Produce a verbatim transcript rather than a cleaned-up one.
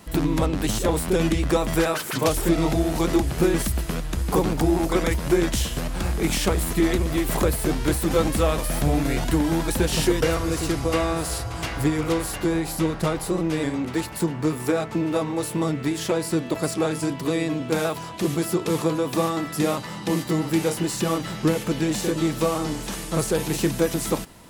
Man dich aus der Liga werfen, was für eine Hure du bist. Komm, Google mich, Bitch. Ich scheiß dir in die Fresse, bis du dann sagst, Homie, du bist der Shit. Ehrliche Bars, wie lustig, so teilzunehmen. Dich zu bewerten, da muss man die Scheiße doch erst leise drehen. Berf, du bist so irrelevant, ja. Und du wie das Mission, rappe dich in die Wand. Hast etliche Battles, doch